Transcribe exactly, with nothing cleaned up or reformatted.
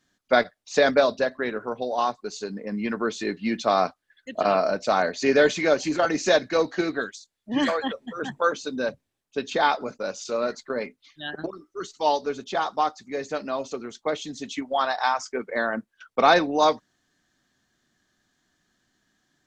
In fact, Sam Bell decorated her whole office in, in University of Utah uh, attire. See, there she goes. She's already said, go Cougars. She's always the first person to, to chat with us. So that's great. Yeah. First of all, there's a chat box if you guys don't know. So there's questions that you want to ask of Erin. But I love